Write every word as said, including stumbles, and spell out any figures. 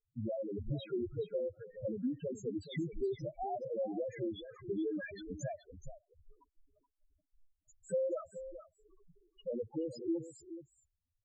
down in the history of football, and a defense that is too good to add on rushers in your next attack. Fair enough. And of course, if